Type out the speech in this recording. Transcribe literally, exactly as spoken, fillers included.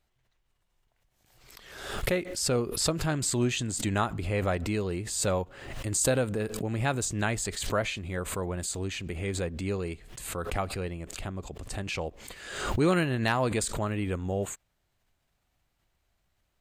Okay, so sometimes solutions do not behave ideally. So instead of the, when we have this nice expression here for when a solution behaves ideally for calculating its chemical potential, we want an analogous quantity to mole